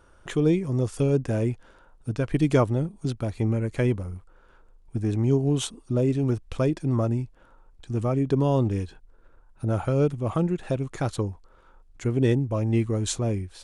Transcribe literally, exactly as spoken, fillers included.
Actually, on the third day, the deputy governor was back in Maracaibo, with his mules laden with plate and money to the value demanded, and a herd of a hundred head of cattle driven in by Negro slaves.